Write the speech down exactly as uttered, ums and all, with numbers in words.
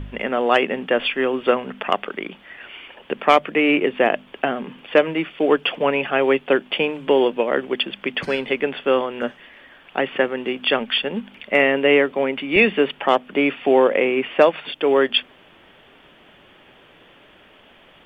in a light industrial zone property. The property is at um, seventy-four twenty Highway thirteen Boulevard, which is between Higginsville and the I seventy junction. And they are going to use this property for a self-storage